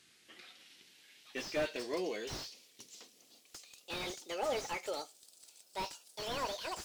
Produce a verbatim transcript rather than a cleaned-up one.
It's got the rollers. And the rollers are cool. But in reality, how much